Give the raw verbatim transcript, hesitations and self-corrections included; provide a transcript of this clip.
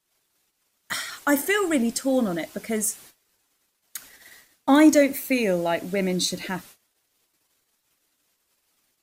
I feel really torn on it because I don't feel like women should have